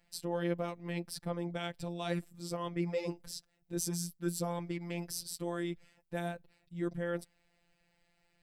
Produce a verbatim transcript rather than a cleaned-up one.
story about minks coming back to life, zombie minks. This is the zombie minks story that your parents